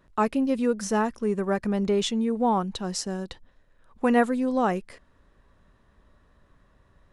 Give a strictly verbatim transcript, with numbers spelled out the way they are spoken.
"I can give you exactly the recommendation you want," I said. "Whenever you like."